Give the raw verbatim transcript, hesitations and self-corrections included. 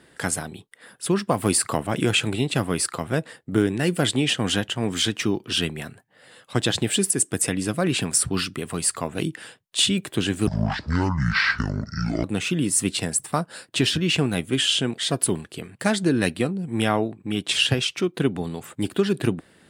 kazami. Służba wojskowa i osiągnięcia wojskowe były najważniejszą rzeczą w życiu Rzymian. Chociaż nie wszyscy specjalizowali się w służbie wojskowej, ci, którzy wyróżniali się i odnosili zwycięstwa, cieszyli się najwyższym szacunkiem. Każdy legion miał mieć sześciu trybunów. Niektórzy trybunowie